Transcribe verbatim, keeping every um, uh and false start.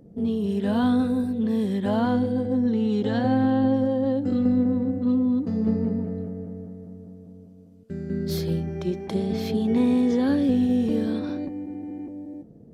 Nira, nira, lira. Si ti te fineza io